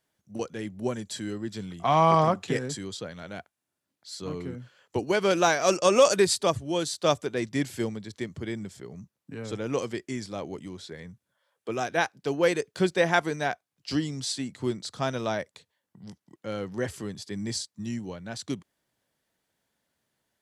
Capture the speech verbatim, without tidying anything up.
what they wanted to originally. Ah, okay. Get to or something like that. So, okay. But whether like a, a lot of this stuff was stuff that they did film and just didn't put in the film. Yeah. So a lot of it is like what you're saying. But like that, the way that, because they're having that dream sequence kind of like uh, referenced in this new one, that's good.